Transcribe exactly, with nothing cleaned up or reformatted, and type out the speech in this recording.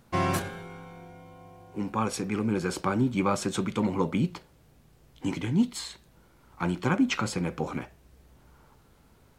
Umpál se Vilomil ze spání, dívá se, co by to mohlo být. Nikde nic. Ani travička se nepohne.